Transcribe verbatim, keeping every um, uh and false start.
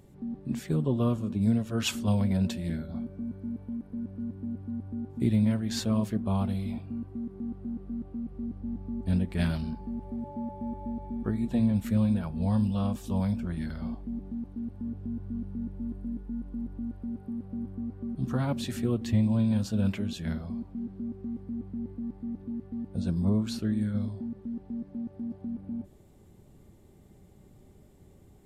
and feel the love of the universe flowing into you, feeding every cell of your body, and again, breathing and feeling that warm love flowing through you. And perhaps you feel it tingling as it enters you, as it moves through you,